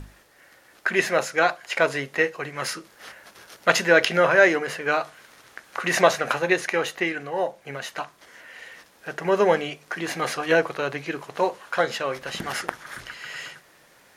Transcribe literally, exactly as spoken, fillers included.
クリスマスが近づいております。街では気の早いお店がクリスマスの飾り付けをしているのを見ました。ともどもにクリスマスを祝うことができることを感謝をいたします。